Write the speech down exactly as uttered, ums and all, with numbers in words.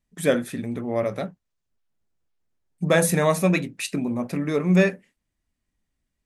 Güzel bir filmdi bu arada. Ben sinemasına da gitmiştim bunu hatırlıyorum ve